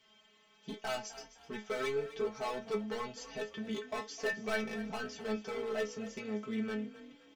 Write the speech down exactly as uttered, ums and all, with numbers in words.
he asked, referring to how the bonds had to be offset by an advance rental licensing agreement.